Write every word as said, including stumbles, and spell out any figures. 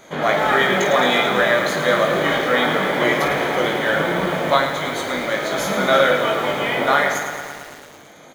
Like three to twenty-eight grams. We have a huge range of weights we can put in here. Fine-tuned swing weights. Just another nice